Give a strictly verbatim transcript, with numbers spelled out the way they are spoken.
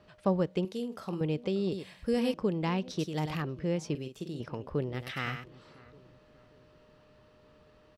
Forward Thinking Community เพื่อให้คุณได้คิดและทำเพื่อชีวิตที่ดีของคุณนะคะ